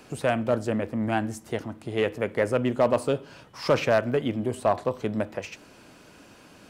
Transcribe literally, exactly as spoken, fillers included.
Xüsusi Səhmdar Cəmiyyətinin mühəndis texniki heyəti və qəza briqadası Şuşa şəhərində iyirmi dörd saatlıq xidmət təşkil edir.